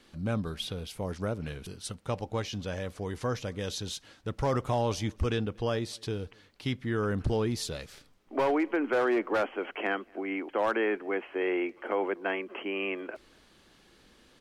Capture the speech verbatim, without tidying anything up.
members as far as revenues. So a couple of questions I have for you. First, I guess, is the protocols you've put into place to keep your employees safe. Well, we've been very aggressive, Kemp. We started with a COVID nineteen